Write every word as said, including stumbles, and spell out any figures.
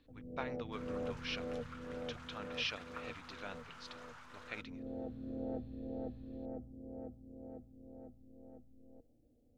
We banged the work door shut. It took time to shut the heavy divan against it, blockading it.